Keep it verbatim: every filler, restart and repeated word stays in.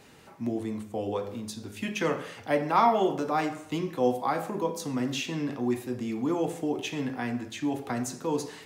moving forward into the future. And now that I think of, I forgot to mention with the Wheel of Fortune and the Two of Pentacles,